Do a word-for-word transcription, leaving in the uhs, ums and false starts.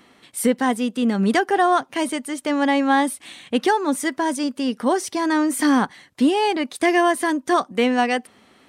スーパー ジーティー の見どころを解説してもらいます。え今日もスーパー ジーティー 公式アナウンサーピエール北川さんと電話が